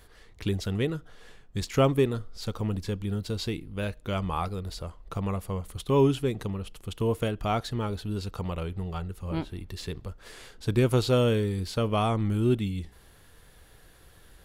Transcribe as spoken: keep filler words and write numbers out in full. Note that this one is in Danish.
Clinton vinder. Hvis Trump vinder, så kommer de til at blive nødt til at se, hvad gør markederne så? Kommer der for, for store udsving, kommer der for store fald på aktiemarkedet osv., så kommer der jo ikke nogen renteforholdelse mm. i december. Så derfor så, så var mødet i